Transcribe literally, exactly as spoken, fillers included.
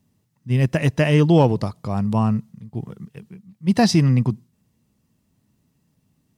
Niin, että, että ei luovutakaan, vaan niin kuin, mitä siinä niin kuin,